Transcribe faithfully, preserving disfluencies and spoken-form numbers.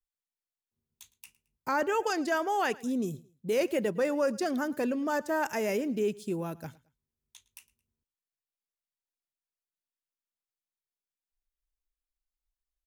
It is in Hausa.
Ado Gwanja mawaƙi ne da yake da baiwar jan hankalin mata a yayin da yake waƙa.